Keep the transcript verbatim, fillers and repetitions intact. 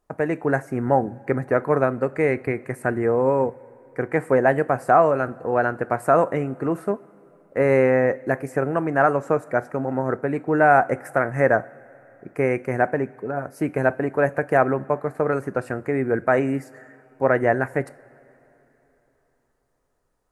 La película Simón, que me estoy acordando que, que, que salió, creo que fue el año pasado o el, an- o el antepasado, e incluso eh, la quisieron nominar a los Oscars como mejor película extranjera, que, que es la película, sí, que es la película esta que habla un poco sobre la situación que vivió el país por allá en la fecha